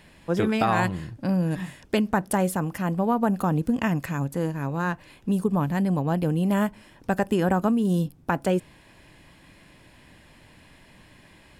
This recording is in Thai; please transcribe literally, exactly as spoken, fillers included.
ใช่ไหมคะเออเป็นปัจจัยสำคัญเพราะว่าวันก่อนนี้เพิ่งอ่านข่าวเจอค่ะว่ามีคุณหมอท่านหนึ่งบอกว่าเดี๋ยวนี้นะปกติเราก็มีปัจจัย